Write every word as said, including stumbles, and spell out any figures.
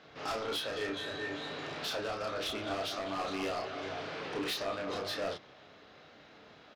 आज़र साहेब सजादा रशीना समाविया गुलिस्तान बहुत से